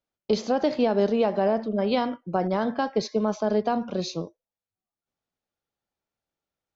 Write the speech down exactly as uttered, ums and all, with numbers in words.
Estrategia berriak garatu nahian, baina hankak eskema zaharretan preso.